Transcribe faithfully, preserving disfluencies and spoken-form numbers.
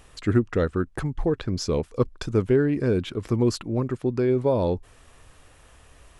Mister Hoopdriver comport himself up to the very edge of the most wonderful day of all.